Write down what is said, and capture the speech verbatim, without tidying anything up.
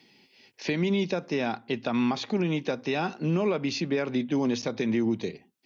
Feminitatea eta maskulinitatea nola bizi behar ditugun esaten digute.